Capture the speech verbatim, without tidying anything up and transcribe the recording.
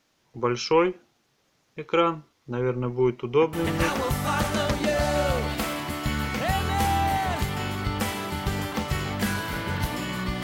большой экран, наверное, будет удобно.